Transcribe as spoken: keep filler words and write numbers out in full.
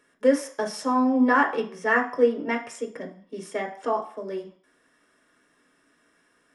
"This a song not exactly Mexican," he said thoughtfully.